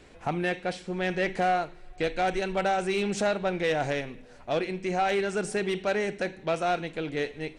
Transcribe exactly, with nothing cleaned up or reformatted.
हमने कश्फ में देखा कि कादियान बड़ा अजीम शहर बन गया है और इंतहाई नज़र से भी परे तक बाजार निकल गए